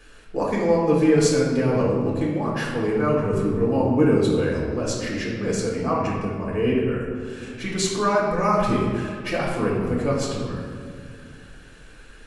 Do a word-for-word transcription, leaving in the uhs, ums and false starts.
Walking along the Via San Gallo, looking watchfully about her through her long widow's veil, lest she should miss any object that might aid her, she descried Bratti chaffering with a customer.